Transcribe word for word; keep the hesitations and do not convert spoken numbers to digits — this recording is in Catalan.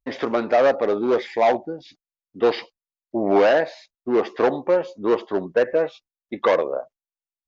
Instrumentada per a dues flautes, dos oboès, dues trompes, dues trompetes i corda.